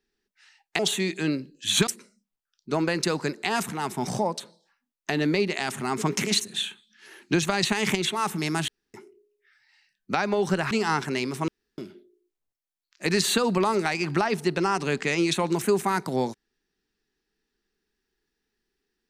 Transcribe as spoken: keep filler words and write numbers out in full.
Als u een zoon bent, dan bent u ook een erfgenaam van God en een mede-erfgenaam van Christus. Dus wij zijn geen slaven meer, maar wij mogen de houding aannemen van de zoon. Het is zo belangrijk, ik blijf dit benadrukken en je zal het nog veel vaker horen.